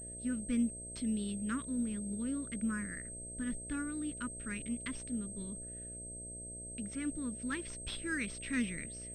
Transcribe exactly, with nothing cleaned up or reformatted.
You have been to me not only a loyal admirer, but a thoroughly upright and estimable example of life's purest treasures.